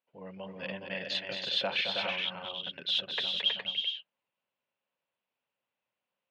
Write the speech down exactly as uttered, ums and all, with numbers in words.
or among the inmates of the Sasha House and its subcounts.